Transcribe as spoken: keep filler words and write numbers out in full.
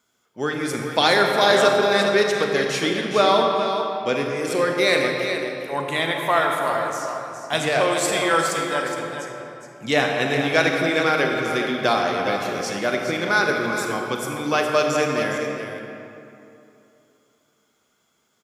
We're using fireflies up in that bitch, but they're treated well, but it is organic. Organic fireflies, as yeah. opposed to your synthetic ones. Yeah, and then you got to clean them out every because they do die eventually. So you got to clean them out every once in a while. Put some new light bugs in there.